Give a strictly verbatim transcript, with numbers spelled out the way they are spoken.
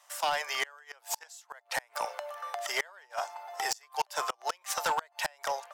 Find the area of this rectangle. The area is equal to the length of the rectangle